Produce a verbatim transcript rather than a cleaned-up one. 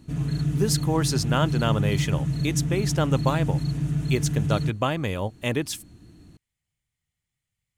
This course is non-denominational. It's based on the Bible. It's conducted by mail, and it's